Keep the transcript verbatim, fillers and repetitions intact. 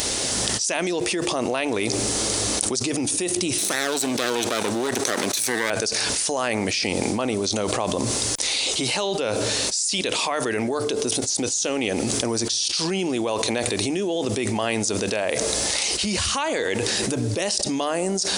Samuel Pierpont Langley was given fifty thousand dollars by the War Department to figure out this flying machine. Money was no problem. He held a seat at Harvard and worked at the Smithsonian and was extremely well connected. He knew all the big minds of the day. He hired the best minds